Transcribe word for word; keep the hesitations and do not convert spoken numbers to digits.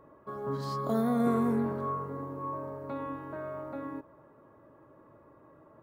Sun.